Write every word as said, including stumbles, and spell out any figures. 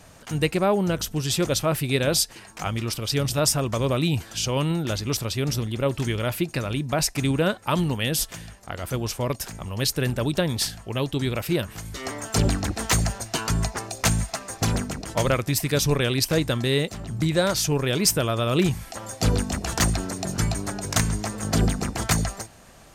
De què va una exposició que es fa a Figueres amb il·lustracions de Salvador Dalí? Són les il·lustracions d'un llibre autobiogràfic que Dalí va escriure amb només, agafeu-vos fort, amb només trenta-vuit anys, una autobiografia. Obra artística surrealista i també vida surrealista, la de Dalí.